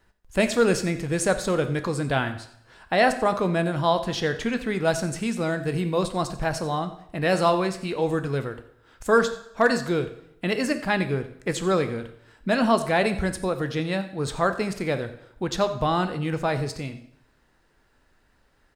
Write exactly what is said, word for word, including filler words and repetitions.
Thanks for listening to this episode of Nickels and Dimes. I asked Bronco Mendenhall to share two to three lessons he's learned that he most wants to pass along, and as always, he over-delivered. First, heart is good, and it isn't kind of good, it's really good. Mendenhall's guiding principle at Virginia was hard things together, which helped bond and unify his team.